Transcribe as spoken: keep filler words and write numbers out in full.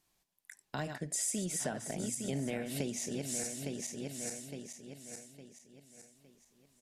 I could see something in their faces.